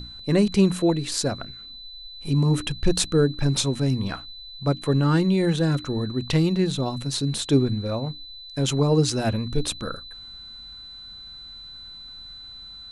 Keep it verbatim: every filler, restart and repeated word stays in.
In eighteen forty-seven, he moved to Pittsburgh, Pennsylvania, but for nine years afterward retained his office in Steubenville, as well as that in Pittsburgh.